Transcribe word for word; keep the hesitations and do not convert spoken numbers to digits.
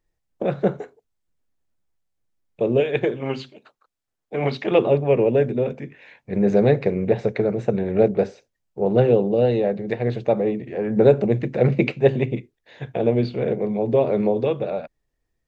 والله المشكله المشكله الاكبر والله دلوقتي ان زمان كان بيحصل كده مثلا للولاد بس. والله والله يعني دي حاجه شفتها بعيني، يعني البنات طب انت بتعملي كده ليه؟ انا مش فاهم الموضوع الموضوع بقى.